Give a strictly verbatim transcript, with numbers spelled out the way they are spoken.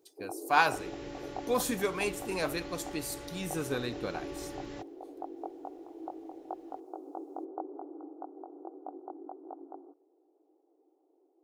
fazem possivelmente tem a ver com as pesquisas eleitorais.